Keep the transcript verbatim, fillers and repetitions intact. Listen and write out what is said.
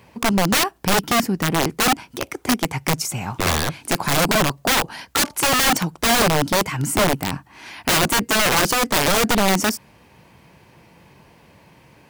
볶음면과 베이킹소다로 일단 깨끗하게 닦아주세요. 네. 이제 과육을 넣고 껍질만 적당한 용기에 담습니다. 어쨌든 워셔를 다 열어드리면서